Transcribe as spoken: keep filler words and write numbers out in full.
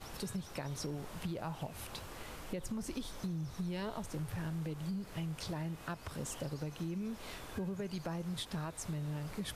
das nicht ganz so wie erhofft. Jetzt muss ich Ihnen hier aus dem fernen Berlin einen kleinen Abriss darüber geben, worüber die beiden Staatsmänner gesprochen